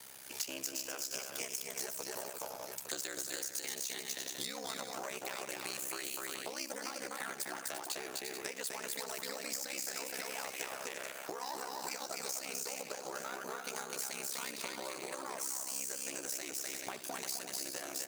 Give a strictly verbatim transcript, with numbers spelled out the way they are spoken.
teens and stuff, it's difficult because there's this tension. You want to break out and be free. Believe it or not, your parents want that too. They just want to feel like you'll be safe and okay out there. We're all, we all have the same goal, but we're not working on the same timetable. We don't all see the thing the same. My point is simply this.